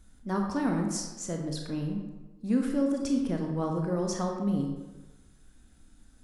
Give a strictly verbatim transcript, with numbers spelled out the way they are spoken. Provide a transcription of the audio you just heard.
"Now, Clarence," said Miss Green, "you fill the tea kettle while the girls help me."